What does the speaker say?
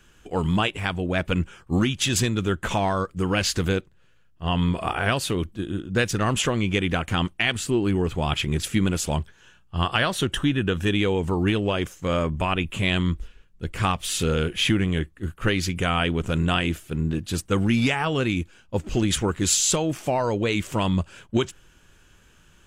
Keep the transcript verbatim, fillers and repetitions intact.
or might have a weapon, reaches into their car, the rest of it. Um, I also, that's at Armstrong and Getty dot com. Absolutely worth watching. It's a few minutes long. Uh, I also tweeted a video of a real-life uh, body cam, the cops uh, shooting a, a crazy guy with a knife, and it just the reality of police work is so far away from what